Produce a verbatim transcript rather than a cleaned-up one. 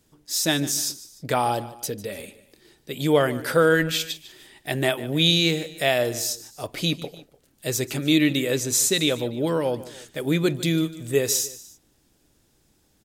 sense God today, that you are encouraged, and that we as a people, as a community, as a city, of a world, that we would do this